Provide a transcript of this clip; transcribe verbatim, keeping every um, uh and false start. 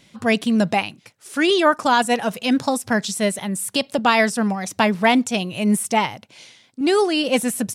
Breaking the bank. Free your closet of impulse purchases and skip the buyer's remorse by renting instead. Nuuly is a subscription